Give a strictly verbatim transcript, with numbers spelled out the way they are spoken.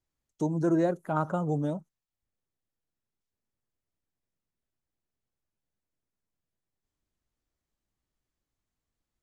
तुम इधर यार कहाँ कहाँ घूमे हो?